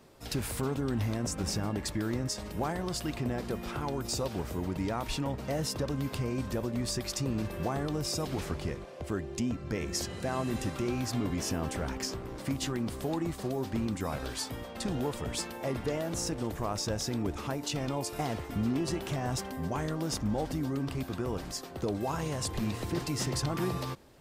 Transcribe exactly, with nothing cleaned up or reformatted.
To further enhance the sound experience, wirelessly connect a powered subwoofer with the optional S W K W sixteen wireless subwoofer kit for deep bass found in today's movie soundtracks. Featuring forty-four beam drivers, two woofers, advanced signal processing with height channels, and MusicCast wireless multi-room capabilities, the Y S P fifty-six hundred